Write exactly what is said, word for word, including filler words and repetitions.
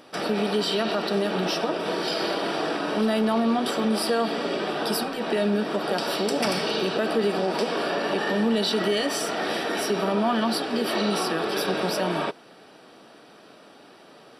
Privilégier un partenaire de choix. On a énormément de fournisseurs qui sont des P M E pour Carrefour et pas que des gros groupes. Et pour nous, la G D S, c'est vraiment l'ensemble des fournisseurs qui sont concernés.